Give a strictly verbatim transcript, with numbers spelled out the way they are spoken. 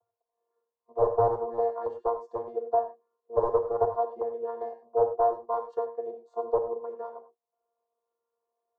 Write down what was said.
உலகத்தோட ஹாக்கி அணியான போபால் பாட்ஷாக்களின் சொந்த ஊர் மைதானம்.